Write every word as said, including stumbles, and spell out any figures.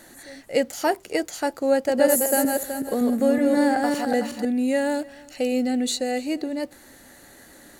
اضحك اضحك وتبسم، انظر ما أحلى الدنيا حين نشاهد نت